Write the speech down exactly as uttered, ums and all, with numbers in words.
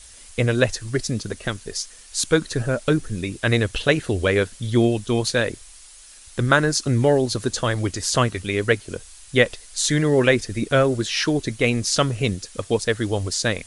in a letter written to the Countess, spoke to her openly and in a playful way of your daughter. The manners and morals of the time were decidedly irregular, yet sooner or later the Earl was sure to gain some hint of what everyone was saying.